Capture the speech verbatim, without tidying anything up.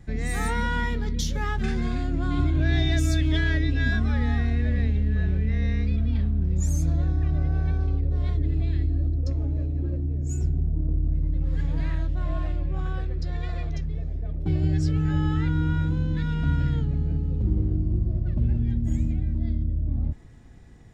I'm a traveler on this road. So many days have I wandered these roads.